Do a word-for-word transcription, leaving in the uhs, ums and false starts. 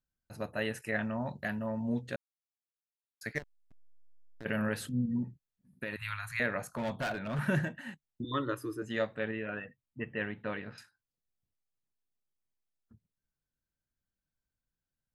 las batallas que ganó, ganó muchas, pero en resumen perdió las guerras como tal, ¿no? Con la sucesiva pérdida de, de territorios.